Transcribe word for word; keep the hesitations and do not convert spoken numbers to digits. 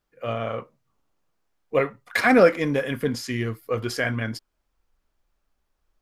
uh, like kind of like in the infancy of, of the Sandman.